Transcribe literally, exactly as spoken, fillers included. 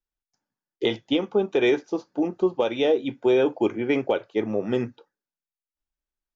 El tiempo entre estos puntos varía y puede ocurrir en cualquier momento.